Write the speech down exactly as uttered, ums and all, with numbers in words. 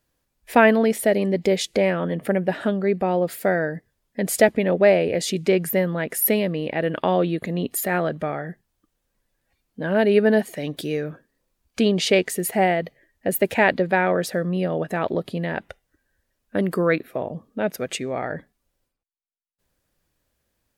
finally setting the dish down in front of the hungry ball of fur and stepping away as she digs in like Sammy at an all-you-can-eat salad bar. Not even a thank you. Dean shakes his head as the cat devours her meal without looking up. Ungrateful, that's what you are.